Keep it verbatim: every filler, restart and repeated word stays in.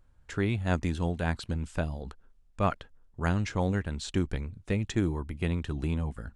Tree have these old axemen felled, but, round-shouldered and stooping, they too were beginning to lean over.